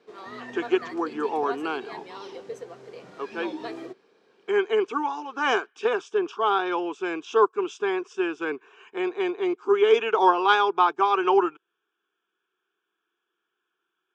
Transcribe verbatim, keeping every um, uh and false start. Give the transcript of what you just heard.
to get to where you are now. Okay? And and through all of that, tests and trials and circumstances and, and, and, and created or allowed by God in order to